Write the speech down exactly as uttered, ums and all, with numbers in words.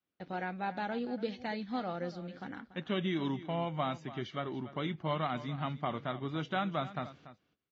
سپارم و برای او بهترین ها را آرزو می کنم. اتحادیه اروپا و سه کشور اروپایی پا را از این هم فراتر گذاشتند و از تص...